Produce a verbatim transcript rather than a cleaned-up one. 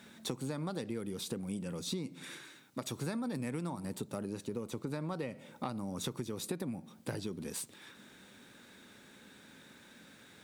直前まで料理をしてもいいだろうし、まあ、直前まで寝るのはねちょっとあれですけど、直前まであの食事をしてても大丈夫です。